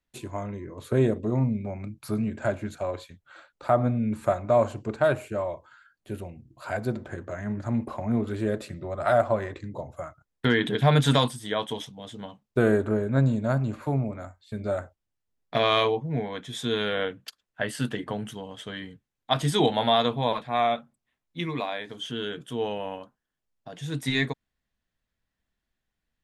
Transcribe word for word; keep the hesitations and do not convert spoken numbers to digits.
喜欢旅游，所以也不用我们子女太去操心，他们反倒是不太需要这种孩子的陪伴，因为他们朋友这些也挺多的，爱好也挺广泛的。对对，他们知道自己要做什么，是吗？对对，那你呢？你父母呢？现在？呃，我父母就是还是得工作，所以啊，其实我妈妈的话，她一路来都是做啊，就是接工。